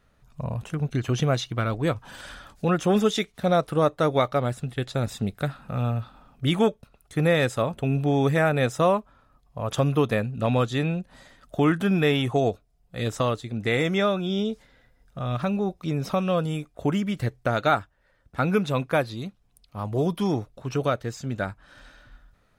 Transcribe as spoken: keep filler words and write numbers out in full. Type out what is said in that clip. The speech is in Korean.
어, 출근길 조심하시기 바라고요. 오늘 좋은 소식 하나 들어왔다고 아까 말씀드렸지 않았습니까? 어, 미국 근해에서 동부 해안에서 어, 전도된 넘어진 골든레이호에서 지금 네 명이 어, 한국인 선원이 고립이 됐다가 방금 전까지 어, 모두 구조가 됐습니다.